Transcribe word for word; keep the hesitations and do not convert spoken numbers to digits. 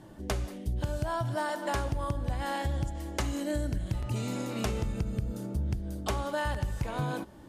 A love life that won't last. Didn't I give you all that I got?